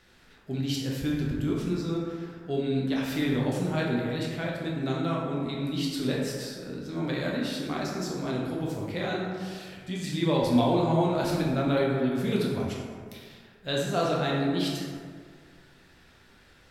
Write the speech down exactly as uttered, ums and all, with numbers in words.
um nicht erfüllte Bedürfnisse, um ja, fehlende Offenheit und Ehrlichkeit miteinander und eben nicht zuletzt, sind wir mal ehrlich, meistens um eine Gruppe von Kerlen, die sich lieber aufs Maul hauen, als miteinander über ihre Gefühle zu quatschen. Es ist also ein nicht